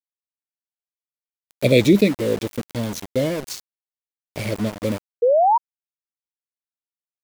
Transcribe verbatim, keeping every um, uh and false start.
And I do think there are different kinds of gods. I have not been